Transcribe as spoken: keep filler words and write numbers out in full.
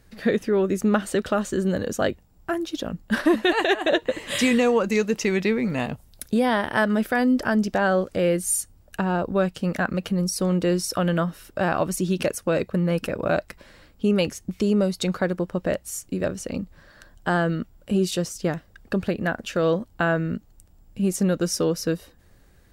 go through all these massive classes, and then it was like, and you're done. Do you know what the other two are doing now? Yeah, um, my friend Andy Bell is uh, working at Mackinnon Saunders on and off. Uh, obviously, he gets work when they get work. He makes the most incredible puppets you've ever seen. Um, he's just, yeah, complete natural. Um, he's another source of